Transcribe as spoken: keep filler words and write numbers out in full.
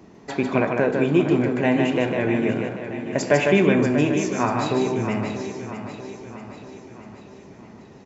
we collected, we need to replenish them every year, especially when needs are so immense.